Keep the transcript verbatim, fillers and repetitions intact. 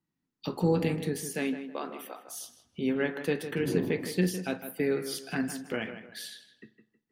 According to Saint Boniface, he erected crucifixes at fields and springs.